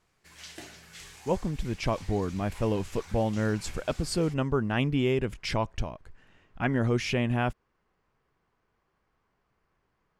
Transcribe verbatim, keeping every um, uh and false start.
Welcome to the Chalkboard, my fellow football nerds, for episode number ninety-eight of Chalk Talk. I'm your host, Shane Haff.